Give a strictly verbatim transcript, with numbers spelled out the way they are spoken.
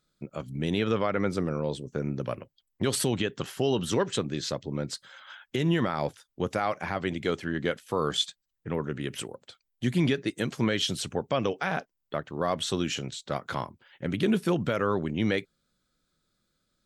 of many of the vitamins and minerals within the bundle. You'll still get the full absorption of these supplements in your mouth without having to go through your gut first in order to be absorbed. You can get the inflammation support bundle at d r rob solutions dot com and begin to feel better when you make